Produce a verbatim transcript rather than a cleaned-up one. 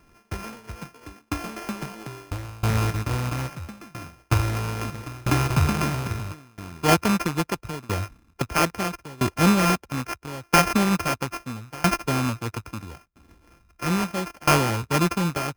Welcome to Wikipedia, the podcast where we unwrap and explore fascinating topics from the vast realm of Wikipedia. I'm your host, Aloy, ready to embark